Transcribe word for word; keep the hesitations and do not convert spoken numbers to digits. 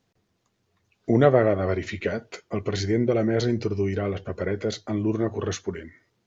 Una vegada verificat, el president de la mesa introduirà les paperetes en l'urna corresponent.